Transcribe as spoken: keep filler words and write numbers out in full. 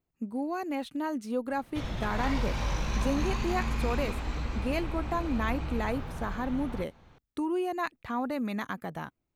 Goa national Geographic ᱫᱟᱲᱟᱱ ᱨᱮ ᱡᱮᱜᱮᱫ ᱨᱮᱭᱟᱜ ᱥᱚᱨᱮᱥ ᱜᱮᱞ ᱜᱚᱴᱟᱝ ᱱᱟᱭᱤᱴ ᱞᱟᱭᱤᱯᱷ ᱥᱟᱦᱟᱨ ᱢᱩᱫᱽᱨᱮ ᱛᱩᱨᱩᱭ ᱟᱱᱟᱜ ᱴᱷᱟᱣ ᱨᱮ ᱢᱮᱱᱟᱜ ᱟᱠᱟᱫᱟ ᱾